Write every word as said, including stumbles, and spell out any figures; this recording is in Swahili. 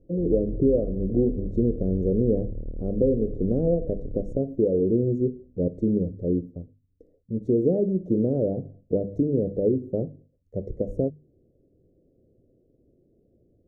wa mpira wa miguu nchini Tanzania ambaye ni kinara katika safu ya ulinzi wa timu ya taifa. Mchezaji kinara wa timu ya taifa katika safu